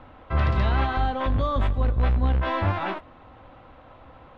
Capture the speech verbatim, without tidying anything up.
Hallaron dos cuerpos muertos al